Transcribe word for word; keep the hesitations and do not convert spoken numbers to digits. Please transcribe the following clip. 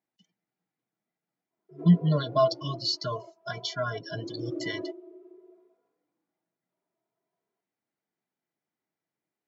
I want to know about all the stuff I tried and deleted.